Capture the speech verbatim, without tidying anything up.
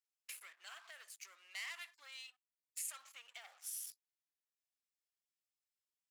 different. Not that it's dramatically something else.